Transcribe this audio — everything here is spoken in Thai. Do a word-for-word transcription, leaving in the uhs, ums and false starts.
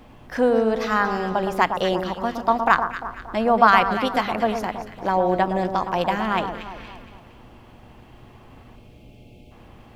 คือทางบริษัทเองเขาก็จะต้องปรับนโยบายเพื่อที่จะให้บริษัทเราดำเนินต่อไปได้